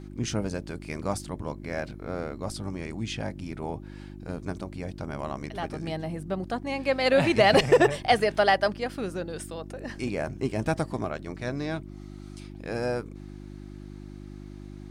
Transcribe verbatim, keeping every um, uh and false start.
műsorvezetőként, gasztroblogger, gasztronómiai újságíró, nem tudom, kihagytam-e valamit. Látod, milyen nehéz bemutatni engem röviden? Ezért találtam ki a főzőnő szót. Igen, igen, tehát akkor maradjunk ennél.